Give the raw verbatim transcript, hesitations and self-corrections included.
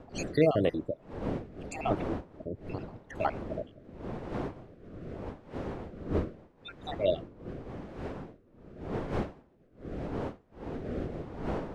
这样的一个这样的一个传统的